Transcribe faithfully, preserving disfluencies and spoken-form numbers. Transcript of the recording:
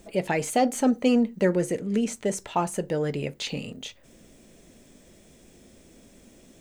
If I said something, there was at least this possibility of change.